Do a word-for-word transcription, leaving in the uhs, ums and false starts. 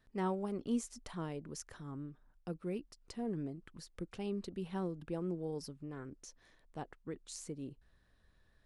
Now when Eastertide was come, a great tournament was proclaimed to be held beyond the walls of Nantes, that rich city.